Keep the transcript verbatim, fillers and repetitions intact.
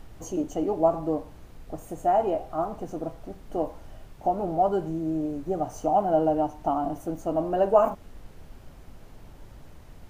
Sì, cioè io guardo queste serie anche e soprattutto come un modo di, di evasione dalla realtà, nel senso non me le guardo